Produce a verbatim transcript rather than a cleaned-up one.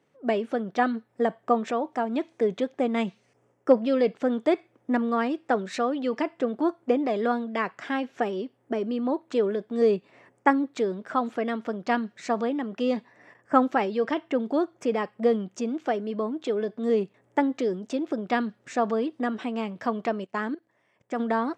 bảy phần trăm lập con số cao nhất từ trước tới nay. Cục Du lịch phân tích, năm ngoái tổng số du khách Trung Quốc đến Đài Loan đạt hai phẩy bảy mươi mốt triệu lượt người, tăng trưởng không phẩy năm phần trăm so với năm kia. Không phải du khách Trung Quốc thì đạt gần chín phẩy mười bốn triệu lượt người, tăng trưởng chín phần trăm so với năm hai không một tám. Trong đó,